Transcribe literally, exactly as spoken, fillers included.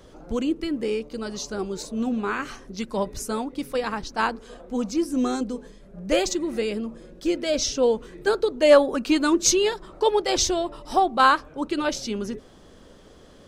por entender que nós estamos num mar de corrupção que foi arrastado por desmando deste governo, que deixou, tanto deu o que não tinha, como deixou roubar o que nós tínhamos.